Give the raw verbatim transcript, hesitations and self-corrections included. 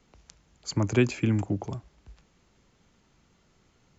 смотреть фильм кукла